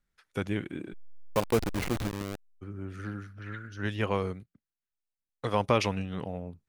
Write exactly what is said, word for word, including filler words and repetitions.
T'as des parfois tu as des choses, heu, je je je vais lire, heu, vingt pages en une en